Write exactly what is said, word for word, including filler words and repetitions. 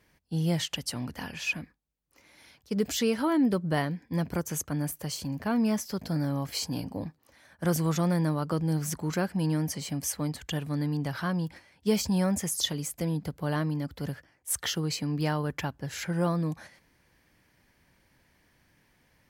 I jeszcze ciąg dalszy. Kiedy przyjechałem do B na proces pana Stasinka, miasto tonęło w śniegu. Rozłożone na łagodnych wzgórzach, mieniące się w słońcu czerwonymi dachami, jaśniejące strzelistymi topolami, na których skrzyły się białe czapy szronu,